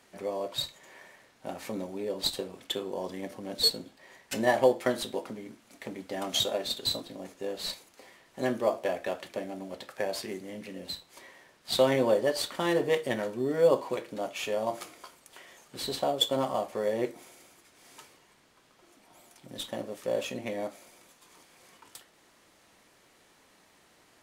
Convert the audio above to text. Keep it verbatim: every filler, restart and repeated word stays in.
hydraulics uh, from the wheels to, to all the implements, and, and that whole principle can be, can be downsized to something like this, and then brought back up depending on what the capacity of the engine is. So anyway, that's kind of it in a real quick nutshell. This is how it's going to operate in this kind of a fashion here.